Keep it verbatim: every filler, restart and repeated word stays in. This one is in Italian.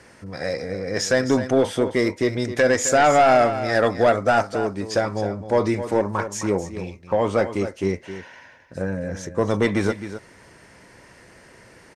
eh, essendo un posto che, che mi interessava, mi ero guardato, diciamo, un po' di informazioni, cosa che, che, eh, secondo me bisogna